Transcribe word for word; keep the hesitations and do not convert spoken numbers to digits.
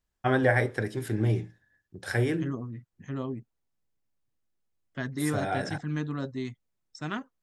عمل لي عائد ثلاثين في المية. متخيل؟ حلو قوي، حلو قوي. فقد ايه ف بقى ال ثلاثين في المية دول؟ قد ايه؟ سنة؟